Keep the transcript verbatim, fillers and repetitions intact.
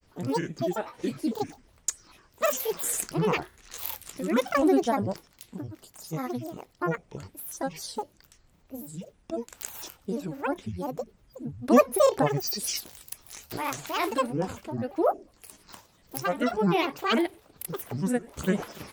Voilà, c'est un peu pour le coup. On va dérouler la toile. Vous êtes prêts?